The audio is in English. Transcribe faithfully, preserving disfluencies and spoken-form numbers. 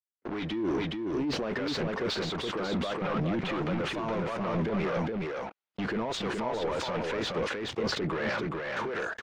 We do. We do. Please like us and click the subscribe button on YouTube and the follow button on Vimeo. You can also follow us on Facebook, Instagram, Twitter.